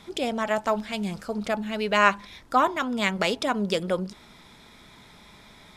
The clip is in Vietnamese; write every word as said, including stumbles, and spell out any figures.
Tre Marathon hai nghìn không trăm hai mươi ba có năm nghìn bảy trăm vận động